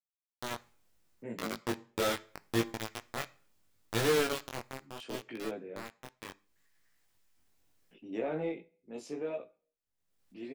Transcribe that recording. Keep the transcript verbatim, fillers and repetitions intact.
Çok güzel ya. Yani mesela